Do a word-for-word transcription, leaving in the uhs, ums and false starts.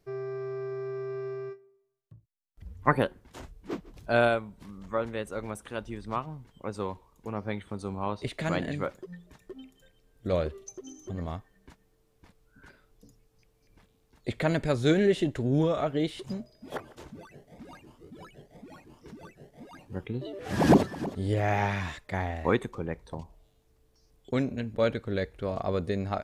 Okay. Äh, wollen wir jetzt irgendwas Kreatives machen? Also, unabhängig von so einem Haus? Ich kann... Ich mein, ich Lol. Warte mal. Ich kann eine persönliche Truhe errichten. Wirklich? Ja, geil. Beutekollektor. Und einen Beutekollektor, aber den